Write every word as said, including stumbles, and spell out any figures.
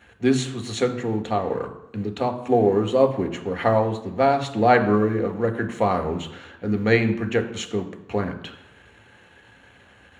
This was the central tower, in the top floors of which were housed the vast library of record files and the main projectoscope plant.